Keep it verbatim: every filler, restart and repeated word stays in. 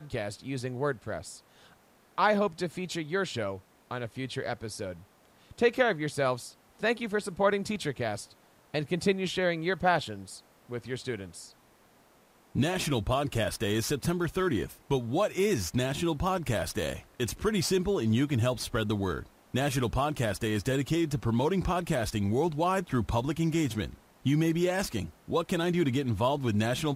podcast using WordPress. I hope to feature your show on a future episode. Take care of yourselves. Thank you for supporting TeacherCast, and continue sharing your passions with your students. National Podcast Day is September thirtieth, but what is National Podcast Day? It's pretty simple, and you can help spread the word. National Podcast Day is dedicated to promoting podcasting worldwide through public engagement. You may be asking, what can I do to get involved with National